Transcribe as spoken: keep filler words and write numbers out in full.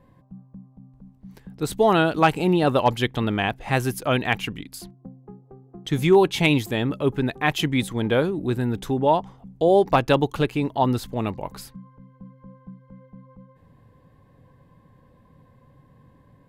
The spawner, like any other object on the map, has its own attributes. To view or change them, open the Attributes window within the toolbar, or by double-clicking on the spawner box.